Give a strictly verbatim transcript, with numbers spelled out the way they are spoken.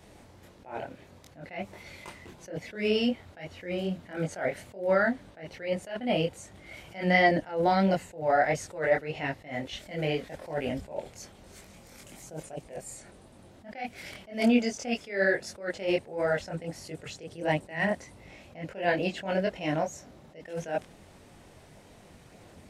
bottom. Okay, so three by three, I mean sorry, four by three and seven eighths, and then along the four I scored every half inch and made accordion folds. So it's like this. Okay, and then you just take your score tape or something super sticky like that and put it on each one of the panels that goes up.